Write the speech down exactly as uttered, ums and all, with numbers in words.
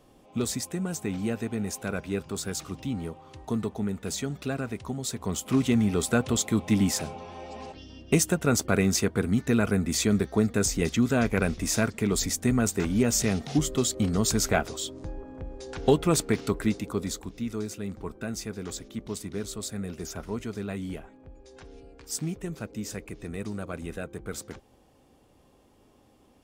Los sistemas de I A deben estar abiertos a escrutinio, con documentación clara de cómo se construyen y los datos que utilizan. Esta transparencia permite la rendición de cuentas y ayuda a garantizar que los sistemas de I A sean justos y no sesgados. Otro aspecto crítico discutido es la importancia de los equipos diversos en el desarrollo de la I A. Smith enfatiza que tener una variedad de perspectivas